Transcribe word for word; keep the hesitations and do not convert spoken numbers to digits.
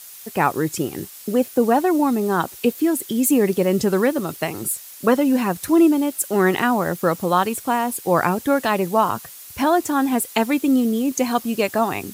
workout routine. With the weather warming up, it feels easier to get into the rhythm of things. Whether you have twenty minutes or an hour for a Pilates class or outdoor guided walk, Peloton has everything you need to help you get going.